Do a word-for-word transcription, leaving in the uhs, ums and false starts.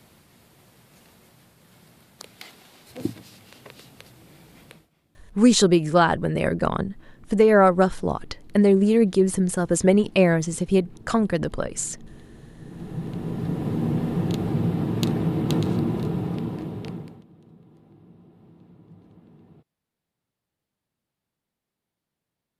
We shall be glad when they are gone, for they are a rough lot, and their leader gives himself as many airs as if he had conquered the place.